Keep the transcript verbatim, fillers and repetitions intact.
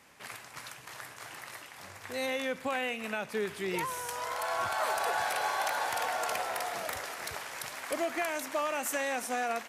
Det är ju poäng naturligtvis. Ja! Och då kan jag bara säga så här att